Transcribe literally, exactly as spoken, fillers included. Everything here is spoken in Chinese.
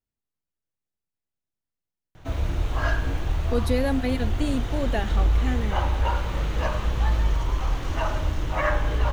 我觉得没有第一部的好看哎。